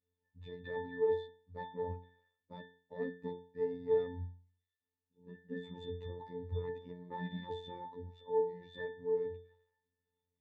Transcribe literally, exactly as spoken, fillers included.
J W S background, but I think the um th this was a talking point in media circles. I'll use that word.